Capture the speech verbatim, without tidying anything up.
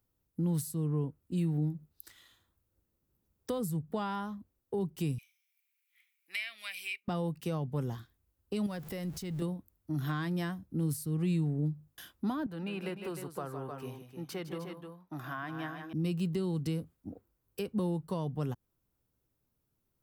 n'usoro iwu, tozukwa oke na-enweghị ịkpa oke ọbụla inweta nchedo nha anya n'usoro iwu. Mmadụ niile tozukwara oke nchedo nha anya megide ụdị ịkpa oke ọbụla.